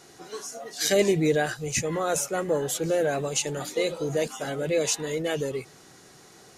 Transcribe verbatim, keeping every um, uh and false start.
خیلی بی رحمین، شما اصلا با اصول روانشناختی کودک پروری آشنایی ندارید.